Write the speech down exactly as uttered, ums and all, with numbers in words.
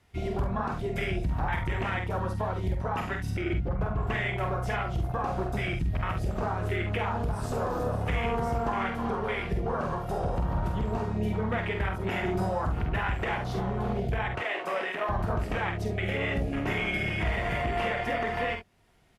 You were mocking me, acting like I was part of your property. Remembering all the times you fought with me, I'm surprised it got so. Things aren't the way they were before. You wouldn't even recognize me anymore. Not that you knew me back then, but it all comes back to me in the end. You kept everything.